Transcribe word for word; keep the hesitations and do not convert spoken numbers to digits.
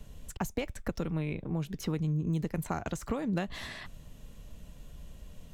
аспект, который мы, может быть, сегодня не до конца раскроем, да,